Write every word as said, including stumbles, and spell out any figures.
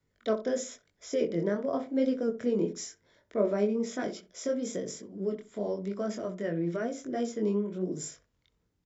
Doctors said the number of medical clinics providing such services would fall because of the revised licensing rules.